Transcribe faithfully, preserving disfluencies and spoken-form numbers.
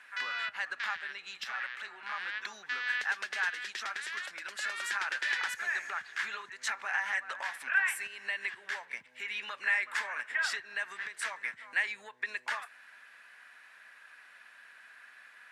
Had the pop a nigga, he try to play with mama doobler. Amagata, he try to switch me, them shells is hotter. I spent the block, reload the chopper, I had to off him. Seeing that nigga walking, hit him up, now he crawling. Should've never been talking, now you up in the coffin.